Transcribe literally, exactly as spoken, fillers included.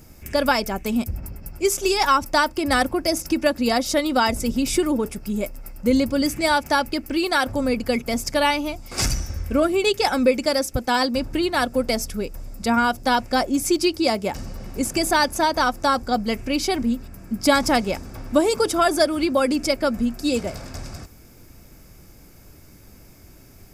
करवाए जाते हैं। इसलिए आफताब के नार्को टेस्ट की प्रक्रिया शनिवार से ही शुरू हो चुकी है। दिल्ली पुलिस ने आफताब के प्री नार्को मेडिकल टेस्ट कराए हैं। रोहिणी के अंबेडकर अस्पताल में प्री नार्को टेस्ट हुए, जहां आफताब का ईसीजी किया गया। इसके साथ साथ आफताब का ब्लड प्रेशर भी जांचा गया। वहीं कुछ और जरूरी बॉडी चेकअप भी किए गए।